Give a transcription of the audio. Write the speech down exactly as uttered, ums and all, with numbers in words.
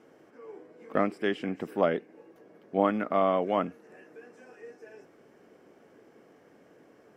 Ground station to flight. One, uh, one.